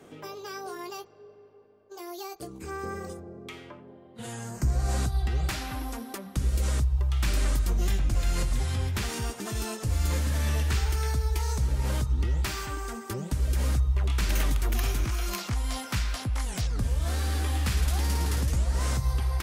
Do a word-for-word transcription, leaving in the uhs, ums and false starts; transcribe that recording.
And I wanna know you to come now.